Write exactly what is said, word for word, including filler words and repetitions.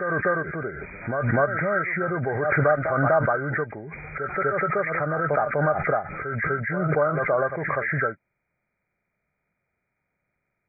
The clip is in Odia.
ଋତୁ ଋତୁରେ ମଧ୍ୟ ଏସିଆରୁ ବହୁଥିବା ଥଣ୍ଡା ବାୟୁ ଯୋଗୁଁ କେତେକ ସ୍ଥାନରେ ତାପମାତ୍ରା ଫ୍ରିଜିଂ ପଏଣ୍ଟ ତଳକୁ ଖସିଯାଇ